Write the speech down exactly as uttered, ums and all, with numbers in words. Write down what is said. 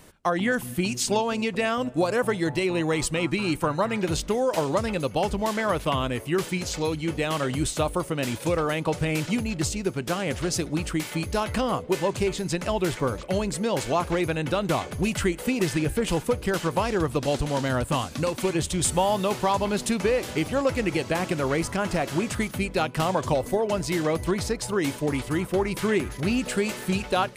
Are your feet slowing you down? Whatever your daily race may be, from running to the store or running in the Baltimore Marathon, if your feet slow you down or you suffer from any foot or ankle pain, you need to see the podiatrist at we treat feet dot com. With locations in Eldersburg, Owings Mills, Lock Raven, and Dundalk, We Treat Feet is the official foot care provider of the Baltimore Marathon. No foot is too small, no problem is too big. If you're looking to get back in the race, contact we treat feet dot com or call four one zero, three six three, four three four three. we treat feet dot